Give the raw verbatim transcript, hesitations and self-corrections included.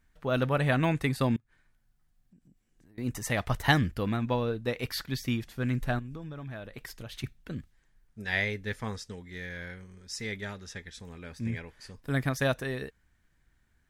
eller var det här någonting som, inte säga patent då, men var det exklusivt för Nintendo med de här extra chippen? Nej, det fanns nog eh, Sega hade säkert sådana lösningar mm. också. För den kan säga att eh,